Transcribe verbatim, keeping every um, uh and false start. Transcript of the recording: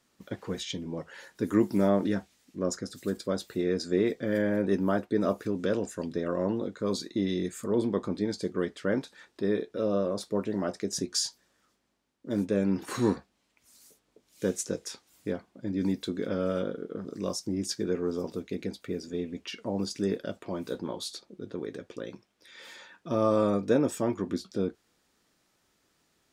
a question anymore. The group now, yeah, Lask has to play twice P S V, and it might be an uphill battle from there on, because if Rosenborg continues the great trend, the uh, Sporting might get six. And then, phew, that's that. Yeah, and you need to, uh, Lask needs to get a result against P S V, which honestly a point at most, the way they're playing. Uh, then a fun group is the